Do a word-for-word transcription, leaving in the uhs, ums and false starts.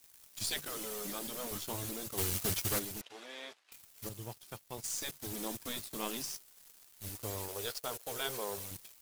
Tu sais que le lendemain ou le surlendemain, quand, quand tu vas y retourner, tu vas devoir te faire penser pour une employée de Solaris. Donc euh, on va dire que c'est pas un problème. Euh,